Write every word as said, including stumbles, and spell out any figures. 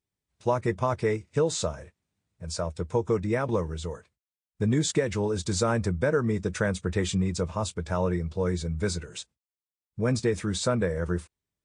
Tlaquepaque, Hillside, and south to Poco Diablo Resort. The new schedule is designed to better meet the transportation needs of hospitality employees and visitors. Wednesday through Sunday every